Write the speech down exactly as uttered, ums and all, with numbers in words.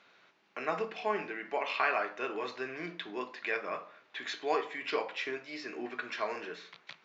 Another point the report highlighted was the need to work together to exploit future opportunities and overcome challenges.